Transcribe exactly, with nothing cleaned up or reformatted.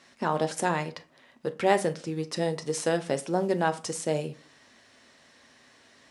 out of sight, but presently returned to the surface long enough to say,